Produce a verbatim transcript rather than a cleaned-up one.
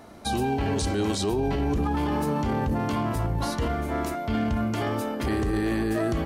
Os meus ouros